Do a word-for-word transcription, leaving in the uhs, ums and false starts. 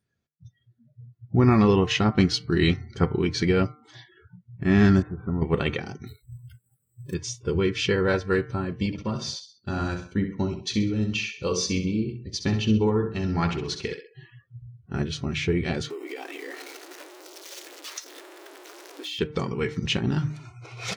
Went on a little shopping spree a couple weeks ago, and this is some of what I got. It's the Waveshare Raspberry Pi B plus, uh, three point two inch L C D, expansion board, and modules kit. I just want to show you guys what we got here. It's shipped all the way from China.